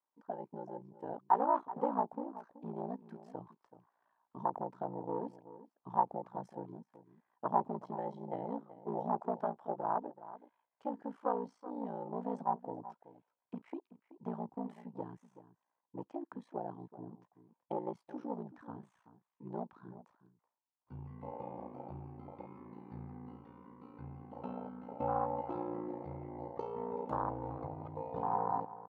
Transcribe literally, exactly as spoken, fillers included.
avec nos auditeurs. Alors, des rencontres, il y en a de toutes sortes. Rencontres amoureuses, rencontres insolites, rencontres imaginaires ou rencontres improbables, quelquefois aussi euh, mauvaises rencontres. Et puis, des rencontres fugaces. Mais quelle que soit la rencontre, elle laisse toujours une trace, une empreinte.